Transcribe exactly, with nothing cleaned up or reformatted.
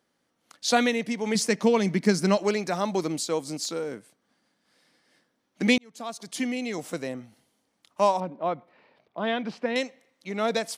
So many people miss their calling because they're not willing to humble themselves and serve. The menial tasks are too menial for them. Oh, I, I understand. You know, that's